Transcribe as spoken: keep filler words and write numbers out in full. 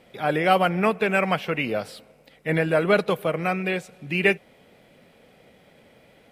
alegaban no tener mayorías. En el de Alberto Fernández, directo